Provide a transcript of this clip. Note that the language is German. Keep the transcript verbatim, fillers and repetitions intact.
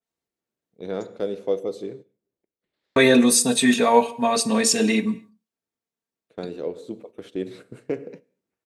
Ja, kann ich voll verstehen. Neue Lust natürlich auch, mal was Neues erleben. Kann ich auch super verstehen.